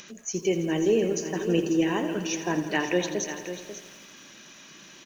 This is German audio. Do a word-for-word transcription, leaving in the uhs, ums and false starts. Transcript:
zieht den Malleus nach medial und spannt dadurch das